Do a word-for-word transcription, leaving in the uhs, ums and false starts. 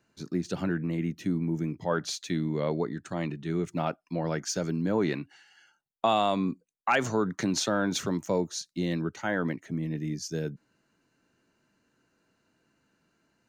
at least one hundred eighty-two moving parts to uh, what you're trying to do, if not more like seven million. Um, I've heard concerns from folks in retirement communities that